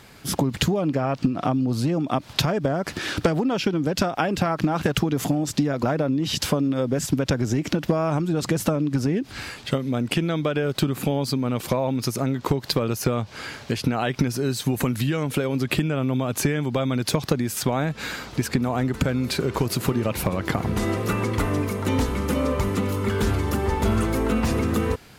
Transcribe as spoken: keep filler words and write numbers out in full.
Skulpturengarten am Museum Abteiberg. Bei wunderschönem Wetter, ein Tag nach der Tour de France, die ja leider nicht von äh, bestem Wetter gesegnet war. Haben Sie das gestern gesehen? Ich war mit meinen Kindern bei der Tour de France und meiner Frau haben uns das angeguckt, weil das ja echt ein Ereignis ist, wovon wir und vielleicht unsere Kinder dann nochmal erzählen. Wobei meine Tochter, die ist zwei, die ist genau eingepennt, äh, kurz bevor die Radfahrer kamen.